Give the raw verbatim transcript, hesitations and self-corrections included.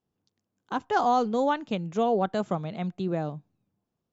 after all no one can draw water from an empty well